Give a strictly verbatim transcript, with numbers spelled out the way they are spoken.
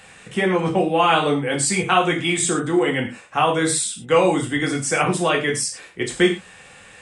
in a little while and, and see how the geese are doing and how this goes, because it sounds like it's it's fake.